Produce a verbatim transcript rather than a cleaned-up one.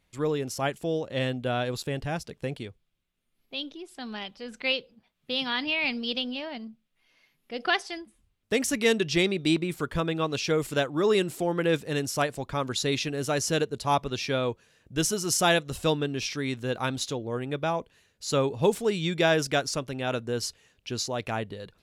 was really insightful, and uh, it was fantastic. Thank you. Thank you so much. It was great being on here and meeting you, and good questions. Thanks again to Jamie Beebe for coming on the show for that really informative and insightful conversation. As I said at the top of the show, this is a side of the film industry that I'm still learning about. So hopefully you guys got something out of this just like I did.